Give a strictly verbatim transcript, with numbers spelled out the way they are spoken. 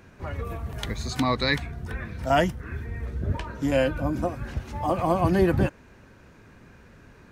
What's the smile, Dave? Hey? Yeah, I'm not, I, I need a bit.